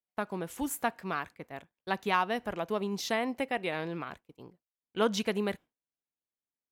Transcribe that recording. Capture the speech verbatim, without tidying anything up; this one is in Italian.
come full stack marketer, la chiave per la tua vincente carriera nel marketing. Logica di mercato.